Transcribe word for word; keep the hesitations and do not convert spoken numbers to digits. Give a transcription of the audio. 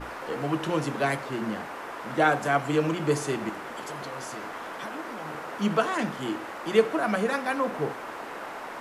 mu butunzi bwa Kenya byazavuye muri B C B ibanki irekura amahiranga nuko